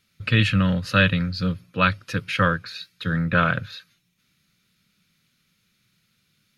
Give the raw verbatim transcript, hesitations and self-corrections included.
Occasional sightings of black-tip sharks during dives.